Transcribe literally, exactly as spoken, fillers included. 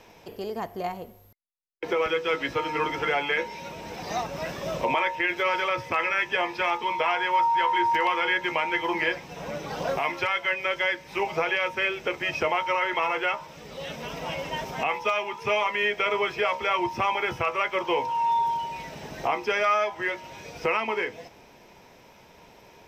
देखील घातले आहे. राजाच्या विसर्जन मिरवणुकीसाठी आले. मला खेळच्या राजाला सांगणं आहे की आमच्या हातून दहा दिवस जी आपली सेवा झाली ती मान्य करून घे. आमच्याकडनं काही चूक झाली असेल तर ती क्षमा करावी महाराजा. आमचा उत्सव आम्ही दरवर्षी आपल्या उत्साहामध्ये साजरा करतो. आमच्या या सणामध्ये